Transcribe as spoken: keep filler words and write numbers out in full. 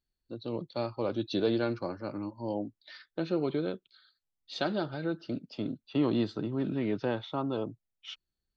那这种他后来就挤在一张床上，然后，但是我觉得想想还是挺挺挺有意思的，因为那个在山的